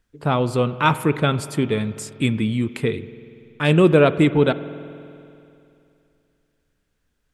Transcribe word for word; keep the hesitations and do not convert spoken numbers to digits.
thousand African students in the U K. I know there are people that